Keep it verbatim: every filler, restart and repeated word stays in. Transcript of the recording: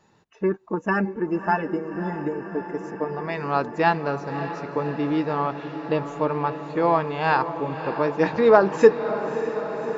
Cerco sempre di fare team building perché secondo me in un'azienda se non si condividono le informazioni, eh, appunto, poi si arriva al set-